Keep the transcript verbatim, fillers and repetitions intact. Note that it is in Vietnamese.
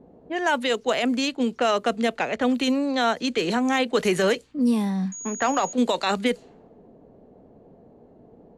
Như là việc của em đê cũng cập nhật các cái thông tin uh, y tế hàng ngày của thế giới. Yeah. Trong đó cũng có cả Việt